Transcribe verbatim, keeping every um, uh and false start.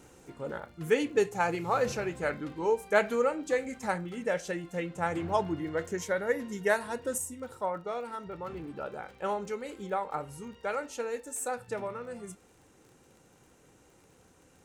میکنند. وی به تحریم ها اشاره کرد و گفت در دوران جنگ تحمیلی در شدیدترین تحریم ها بودیم و کشورهای دیگر حتی سیم خاردار هم به ما نمیدادند. امام جمعه ایلام افزود در آن شرایط سخت جوانان حزب